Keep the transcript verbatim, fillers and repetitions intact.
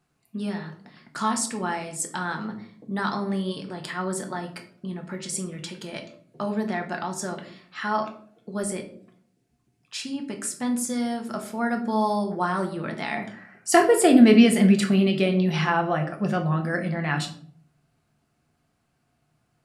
Yeah. Cost wise, um, not only like how was it like, you know, purchasing your ticket over there, but also how was it cheap, expensive, affordable while you were there? So I would say Namibia is in between. Again, you have like with a longer international